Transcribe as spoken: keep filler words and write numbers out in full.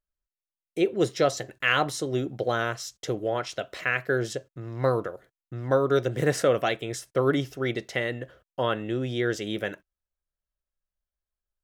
it was just an absolute blast to watch the Packers murder, murder the Minnesota Vikings thirty-three to ten on New Year's Eve. And